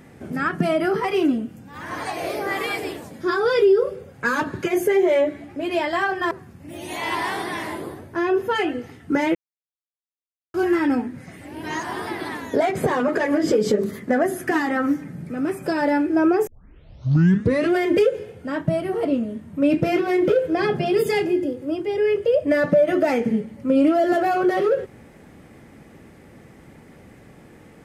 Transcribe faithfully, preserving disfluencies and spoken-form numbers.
నా పేరు Harini. How are you? आप कैसे हैं? మీరు ఎలా ఉన్నారు? I am fine. मैं ఉన్నాను. Let's have a conversation. నమస్కారం. నమస్కారం. నమస్ మీ పేరు ఏంటి? నా పేరు హరిణి. మీ పేరు ఏంటి? నా పేరు జాగృతి. మీ పేరు ఏంటి? నా పేరు గాయత్రి. మీరు ఎలాగా ఉన్నారు?